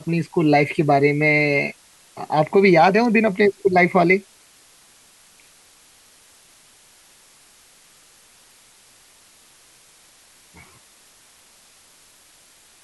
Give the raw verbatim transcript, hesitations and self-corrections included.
अपनी school life के बारे में। आपको भी याद है वो दिन अपने स्कूल लाइफ वाले?